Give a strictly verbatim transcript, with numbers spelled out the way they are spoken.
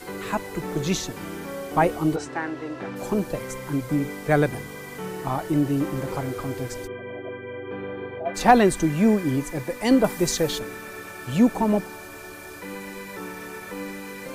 have to position by understanding the context and be relevant uh, in, the, in the current context. Challenge to you is, at the end of this session, you come up